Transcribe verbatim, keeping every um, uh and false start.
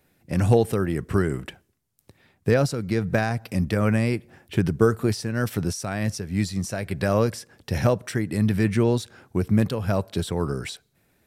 and Whole thirty approved. They also give back and donate to the Berkeley Center for the Science of Using Psychedelics to help treat individuals with mental health disorders.